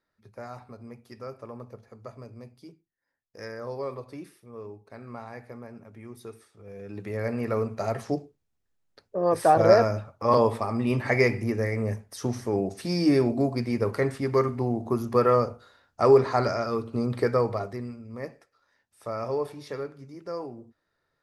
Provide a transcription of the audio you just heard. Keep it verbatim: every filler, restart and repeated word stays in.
بتاع احمد مكي ده، طالما انت بتحب احمد مكي. آه، هو لطيف، وكان معاه كمان ابي يوسف آه، اللي بيغني لو انت عارفه. اه، بتاع ف الراب. اه فعاملين حاجة جديدة يعني، هتشوف وفي وجوه جديدة، وكان في برضو كزبرة أول حلقة أو اتنين كده وبعدين مات. فهو في شباب جديدة